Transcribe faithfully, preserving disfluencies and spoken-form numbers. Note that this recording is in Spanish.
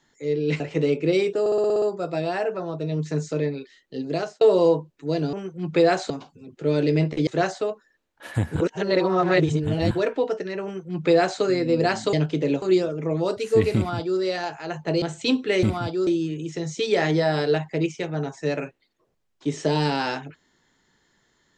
el tarjeta de crédito para pagar, vamos a tener un sensor en el, el brazo, o bueno, un, un pedazo, probablemente ya brazo, como más en el cuerpo para tener un, un pedazo de, de brazo que nos quite el ojo robótico, sí, que nos ayude a, a las tareas más simples, nos ayude y, y sencillas. Ya las caricias van a ser quizá